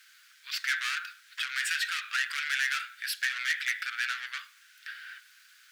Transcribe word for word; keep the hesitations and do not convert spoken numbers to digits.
उसके बाद जो मैसेज का आइकॉन मिलेगा इस पे हमें क्लिक कर देना होगा।